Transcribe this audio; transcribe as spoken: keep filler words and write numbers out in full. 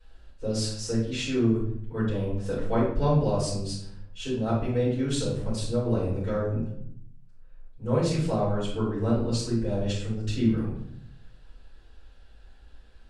Thus, Saikishu ordained that white plum blossoms should not be made use of when snow lay in the garden. Noisy flowers were relentlessly banished from the tea room.